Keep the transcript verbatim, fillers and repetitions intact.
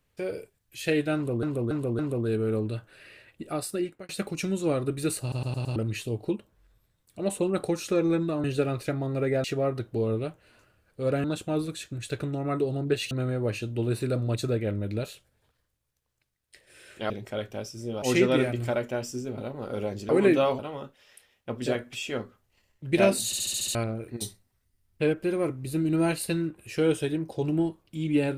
şeyden dolayı, dolayı, dolayı, dolayı böyle oldu. Aslında ilk başta koçumuz vardı. Bize sağlamıştı okul. Ama sonra koçla aralarında öğrenciler antrenmanlara gelişi vardık bu arada. Öğrenci anlaşmazlık çıkmış. Takım normalde on on beş gelmemeye başladı. Dolayısıyla maçı da gelmediler. Yani karaktersizliği var. Hocaların yani bir karaktersizliği var ama öğrencilerin daha var ama yapacak ya, bir şey yok. Biraz yani, sebepleri var. Bizim üniversitenin şöyle söyleyeyim konumu iyi bir yerde